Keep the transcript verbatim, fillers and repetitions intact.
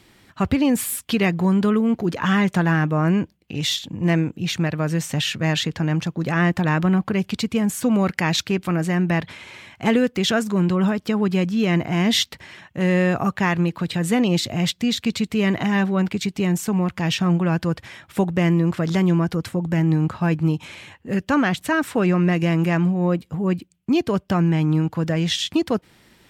Ha Pilinszkire gondolunk, úgy általában, és nem ismerve az összes versét, hanem csak úgy általában, akkor egy kicsit ilyen szomorkás kép van az ember előtt, és azt gondolhatja, hogy egy ilyen est, akár még hogyha zenés est is, kicsit ilyen elvont, kicsit ilyen szomorkás hangulatot fog bennünk, vagy lenyomatot fog bennünk hagyni. Tamás, cáfoljon meg engem, hogy, hogy nyitottan menjünk oda, és nyitott